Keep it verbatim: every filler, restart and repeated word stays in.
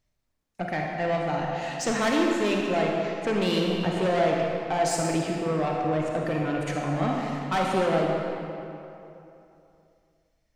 Okay, I love that. So how do you think, like, for me, I feel like as somebody who grew up with a good amount of trauma, I feel like